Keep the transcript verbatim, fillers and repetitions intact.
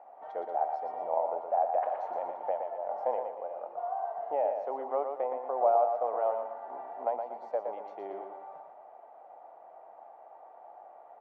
Joe Jackson, you know, all those bad backs who ended family guns. Anyway, whatever. Yeah, so we rode Fame for a while until around nineteen seventy-two.